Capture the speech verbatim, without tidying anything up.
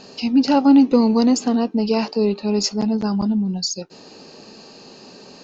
که میتوانید به عنوان سند نگه دارید تا رسیدن زمان مناسب.